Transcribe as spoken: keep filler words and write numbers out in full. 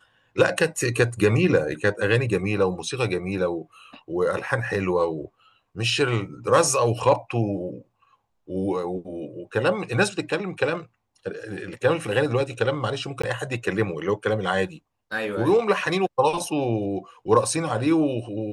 لا، كانت كانت جميله، كانت اغاني جميله وموسيقى جميله و... والحان حلوه، ومش رزع وخبط و... و... و... وكلام الناس بتتكلم كلام. الكلام اللي في الاغاني دلوقتي كلام معلش ممكن اي حد يتكلمه، اللي هو الكلام العادي، ايوه ايوه. ويقوم ملحنين وخلاص و... ورقصين عليه و...